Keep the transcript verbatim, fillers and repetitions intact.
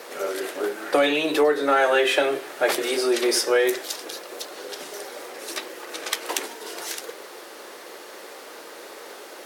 Do I lean towards Annihilation? I could easily be swayed.